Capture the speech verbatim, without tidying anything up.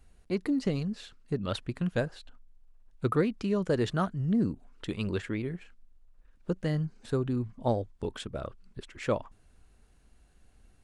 It contains, it must be confessed, a great deal that is not new to English readers, but then so do all books about Mister Shaw.